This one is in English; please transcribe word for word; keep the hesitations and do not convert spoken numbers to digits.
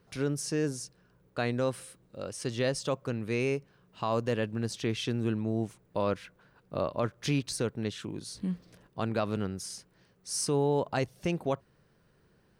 utterances kind of uh, suggest or convey how their administrations will move or uh, or treat certain issues mm. on governance. So I think what